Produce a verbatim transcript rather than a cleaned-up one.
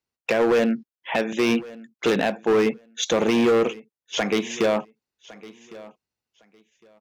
gewyn, heddi, glyn ebwy, storiwr, llangeithio.